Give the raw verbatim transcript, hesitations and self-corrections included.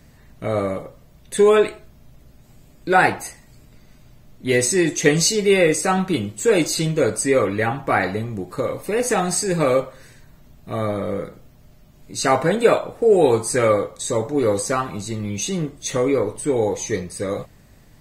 呃 Tour Lite 也是全系列商品最轻的，只有两百零五克，非常适合呃小朋友或者手部有伤以及女性球友做选择。